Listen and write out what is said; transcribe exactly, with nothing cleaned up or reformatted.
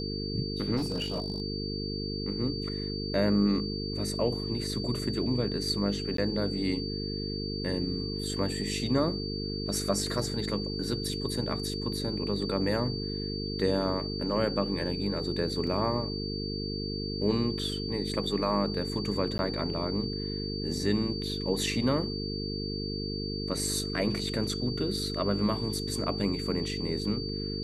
Das finde ich Mhm. sehr schade. Mhm. Ähm, was auch nicht so gut für die Umwelt ist, zum Beispiel Länder wie ähm, zum Beispiel China, was, was ich krass finde, ich glaube siebzig Prozent, achtzig Prozent oder sogar mehr der erneuerbaren Energien, also der Solar- und, nee, ich glaube Solar, der Photovoltaikanlagen sind aus China, was eigentlich ganz gut ist, aber wir machen uns ein bisschen abhängig von den Chinesen.